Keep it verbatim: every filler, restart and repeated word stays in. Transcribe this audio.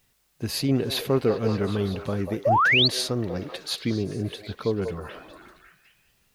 The scene is further undermined by the intense sunlight streaming into the corridor.